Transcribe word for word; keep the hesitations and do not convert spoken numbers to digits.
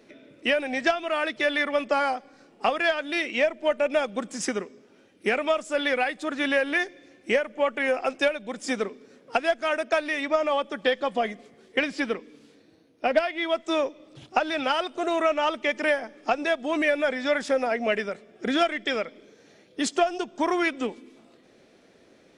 ಏನು ನಿಜಾಮರ ಆಳ್ವಿಕೆಯಲ್ಲಿ ಇರುವಂತಹ ಅವರೇ ಅಲ್ಲಿ ಏರ್ಪೋರ್ಟ್ ಅನ್ನ ಗುರುತಿಸಿದ್ರು. ಯರಮರ್ಸ್ ಅಲ್ಲಿ ರಾಯಚೂರು ಜಿಲ್ಲೆಯಲ್ಲಿ ಏರ್ಪೋರ್ಟ್ ಅಂತೇಳಿ ಗುರುತಿಸಿದ್ರು. ಅದೇ ಕಾರಣಕ್ಕೆ ಅಲ್ಲಿ ವಿಮಾನ ಅವತ್ತು ಟೇಕ್ ಆಫ್ ಆಗಿತ್ತು, ಇಳಿಸಿದ್ರು. ಹಾಗಾಗಿ ಇವತ್ತು ಅಲ್ಲಿ ನಾಲ್ಕು ನೂರ ನಾಲ್ಕು ಎಕರೆ ಅಂದೇ ಭೂಮಿಯನ್ನು ರಿಸರ್ವೇಷನ್ ಆಗಿ ಮಾಡಿದ್ದಾರೆ, ರಿಸರ್ವ್ ಇಟ್ಟಿದ್ದಾರೆ. ಇಷ್ಟೊಂದು ಕುರುವು ಇದ್ದು